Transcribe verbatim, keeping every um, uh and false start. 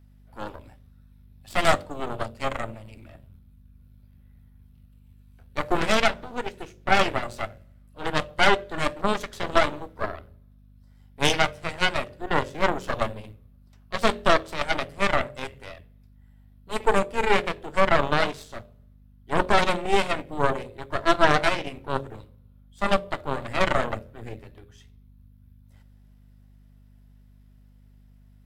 kolme. Sanat kuuluvat Herramme nimeen. Ja kun heidän puhdistuspäivänsä olivat täyttyneet Mooseksen lain mukaan, veivät he hänet ylös Jerusalemiin, asettaakseen hänet Herran eteen. Niin kuin on kirjoitettu Herran laissa, jokainen miehen puoli, joka avaa äidin kohdun, sanottakoon Herralle pyhitetyksi.